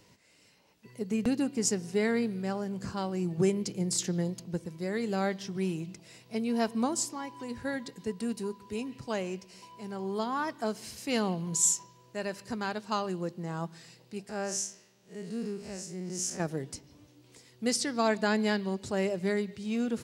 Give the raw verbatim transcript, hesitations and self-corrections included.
The duduk is a very melancholy wind instrument with a very large reed, and you have most likely heard the duduk being played in a lot of films that have come out of Hollywood now because the duduk has been discovered. Mister Vardanyan will play a very beautiful